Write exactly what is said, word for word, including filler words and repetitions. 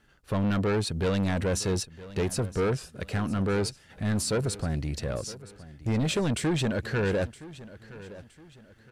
phone numbers, billing addresses, dates of birth, account numbers, and service plan details. The initial intrusion occurred at